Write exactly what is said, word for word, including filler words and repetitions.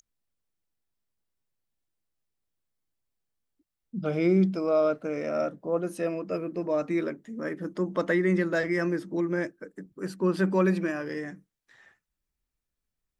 भाई तो बात है यार, कॉलेज सेम होता फिर तो बात ही लगती भाई, फिर तो पता ही नहीं चलता है कि हम स्कूल में, स्कूल से कॉलेज में आ गए हैं।